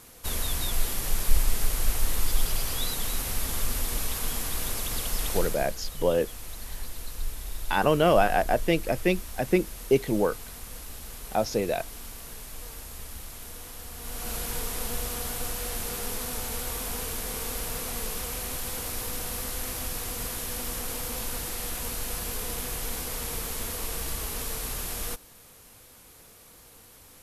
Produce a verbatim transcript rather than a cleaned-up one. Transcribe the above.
quarterbacks, but I don't know. I, I think I think I think it could work. I'll say that.